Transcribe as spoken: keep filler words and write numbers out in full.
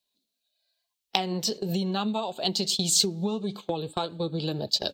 And the number of entities who will be qualified will be limited.